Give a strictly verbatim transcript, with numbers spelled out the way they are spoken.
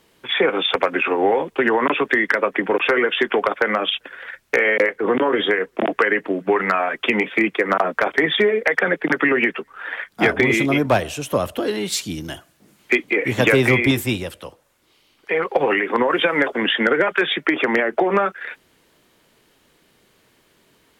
Εσύ θα σας απαντήσω εγώ. Το γεγονός ότι κατά την προσέλευση του ο καθένας ε, γνώριζε που περίπου μπορεί να κινηθεί και να καθίσει, έκανε την επιλογή του. Α, γιατί μπορούσε να μην πάει. Σωστό. Αυτό ισχύει, ναι. Ε, Είχατε γιατί... ειδοποιηθεί γι' αυτό. Ε, όλοι γνώριζαν, έχουν συνεργάτες, υπήρχε μια εικόνα.